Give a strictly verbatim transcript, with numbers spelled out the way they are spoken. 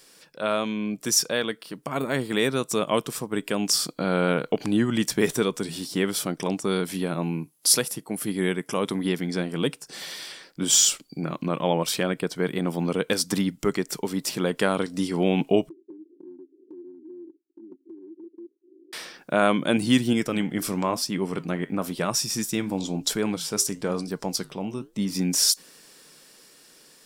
Um, het is eigenlijk een paar dagen geleden dat de autofabrikant uh, opnieuw liet weten dat er gegevens van klanten via een slecht geconfigureerde cloud-omgeving zijn gelekt. Dus nou, naar alle waarschijnlijkheid weer een of andere S drie bucket of iets gelijkaardig die gewoon open... Um, en hier ging het dan om informatie over het na- navigatiesysteem van zo'n tweehonderdzestigduizend Japanse klanten die sinds